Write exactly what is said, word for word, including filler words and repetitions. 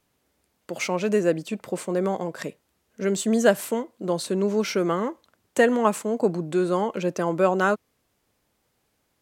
pour changer des habitudes profondément ancrées. Je me suis mise à fond dans ce nouveau chemin, tellement à fond qu'au bout de deux ans, j'étais en burn-out.